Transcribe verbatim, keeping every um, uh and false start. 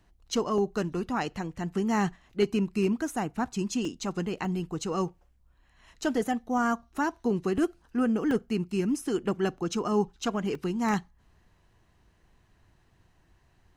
Châu Âu cần đối thoại thẳng thắn với Nga để tìm kiếm các giải pháp chính trị cho vấn đề an ninh của châu Âu. Trong thời gian qua, Pháp cùng với Đức luôn nỗ lực tìm kiếm sự độc lập của châu Âu trong quan hệ với Nga.